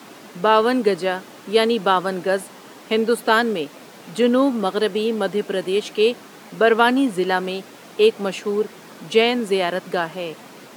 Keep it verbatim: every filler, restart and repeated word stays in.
बावन गजा यानी बावन गज़ हिंदुस्तान में जुनूब मगरबी मध्य प्रदेश के बरवानी ज़िला में एक मशहूर जैन ज़ियारतगाह है।